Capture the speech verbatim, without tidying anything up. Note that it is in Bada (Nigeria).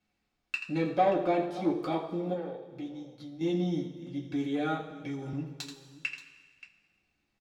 Nembau ganti okapu mo beni Guinea ni Liberia beunu.